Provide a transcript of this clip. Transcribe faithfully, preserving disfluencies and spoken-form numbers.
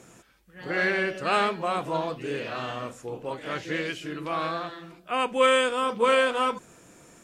Prêtre un bas vendéen, faut pas cracher sur le vin. À boire, à boire, à boire.